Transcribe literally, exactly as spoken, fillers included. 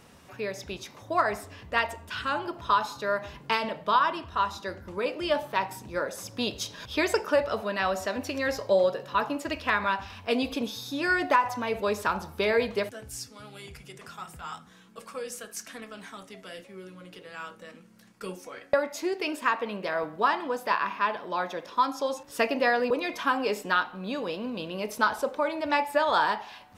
Clear Speech course that tongue posture and body posture greatly affects your speech. Here's a clip of when I was seventeen years old talking to the camera, and you can hear that my voice sounds very different. That's one way you could get the cough out. Of course, that's kind of unhealthy, but if you really want to get it out, then go for it. There were two things happening there. One was that I had larger tonsils. Secondarily, when your tongue is not mewing, meaning it's not supporting the maxilla,